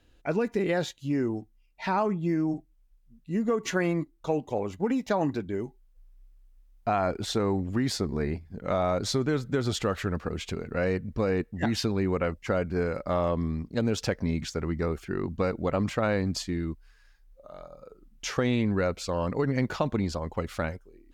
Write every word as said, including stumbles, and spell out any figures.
I'd like to ask you how you you go train cold callers. What do you tell them to do? Uh, so recently, uh, so there's there's a structure and approach to it, right? But yeah. recently, what I've tried to, um, and there's techniques that we go through, but what I'm trying to uh, train reps on, or and companies on, quite frankly,